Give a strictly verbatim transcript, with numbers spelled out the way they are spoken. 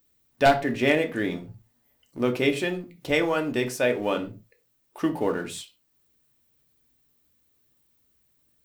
Doctor Janet Green. Location, K one Dig Site one. Crew Quarters.